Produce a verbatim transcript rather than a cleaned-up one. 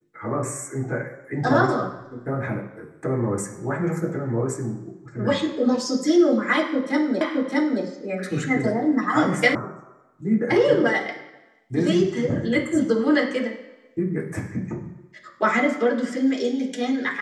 خلاص انت انت عملت اه. ثمان حلقات، ثمان مواسم، واحنا شفنا ثمان مواسم وتمام. واحنا مبسوطين ومعاك، وكمل وكمل يعني، مش احنا مشكله، تمام معاك. عايز تعرف ليه بقى كده؟ ايوه. ليه ليه ت- ليه تصدمونا كده؟ ليه بجد؟ وعارف برضو فيلم ايه اللي كان